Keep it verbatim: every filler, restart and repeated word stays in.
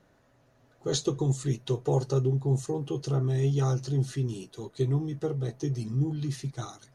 Questo conflitto porta ad un confronto tra me e gli altri infinito, che non mi permette di nullificare.